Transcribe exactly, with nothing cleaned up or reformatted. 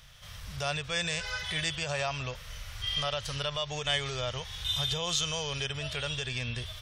దానిపైనే టీడీపీ హయాంలో నారా చంద్రబాబు నాయుడు గారు హజ్ హౌస్ను నిర్మించడం జరిగింది.